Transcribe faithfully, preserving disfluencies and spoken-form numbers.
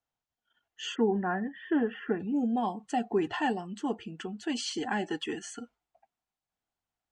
鼠男是水木茂在鬼太郎作品中最喜爱的角色。